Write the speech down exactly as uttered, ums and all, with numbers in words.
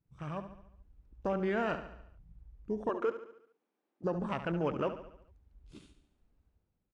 ครับตอนเนี้ยทุกคนก็ลำบากกันหมดแล้ว